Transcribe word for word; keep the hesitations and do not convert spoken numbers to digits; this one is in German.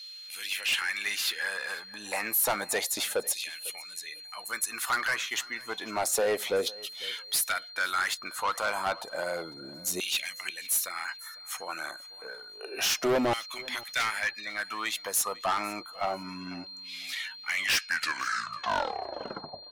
würde ich wahrscheinlich äh, Lens mit sechzig vierzig vorne sehen. Auch wenn es in Frankreich gespielt wird, in Marseille, vielleicht Stade der leichten Vorteil hat, äh, sehe ich einfach Lens da vorne. Äh, Stürmer, kompakter, halten länger durch, bessere Bank, ähm, eingespielte